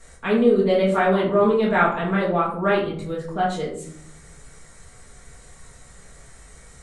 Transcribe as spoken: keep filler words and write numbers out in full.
I knew that if I went roaming about, I might walk right into his clutches.